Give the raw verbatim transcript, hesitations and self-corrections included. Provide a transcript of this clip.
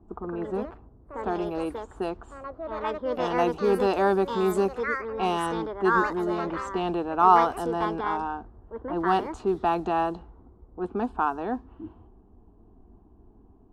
music starting at age six, and I'd hear the Arabic music and didn't really understand it at all. And then uh, I went to Baghdad with my father,